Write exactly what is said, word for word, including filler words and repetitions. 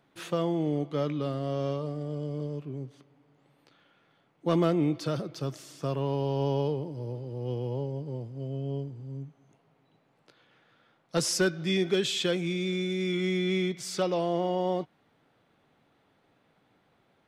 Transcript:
فوق الأرض ومن تحت الثرى. الصديق الشهيد صلاة